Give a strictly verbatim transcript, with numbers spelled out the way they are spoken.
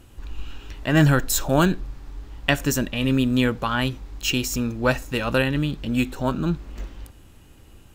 And then her taunt, if there's an enemy nearby chasing with the other enemy and you taunt them,